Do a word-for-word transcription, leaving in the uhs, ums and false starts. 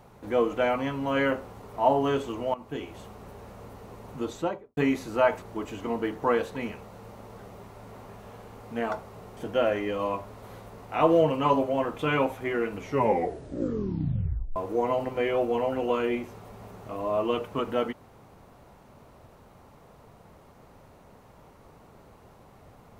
It goes down in there. All this is one piece. The second piece is actually, which is going to be pressed in. Now, today, uh, I want another one itself here in the shop. Uh, one on the mill, one on the lathe. Uh, I love to put W.